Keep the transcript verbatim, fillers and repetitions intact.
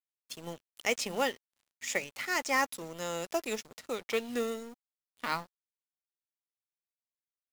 题目。来，请问水獭家族呢，到底有什么特征呢？好，